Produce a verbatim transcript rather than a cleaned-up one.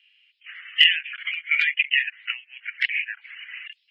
Yes, as close as I can get. I'll look at it now.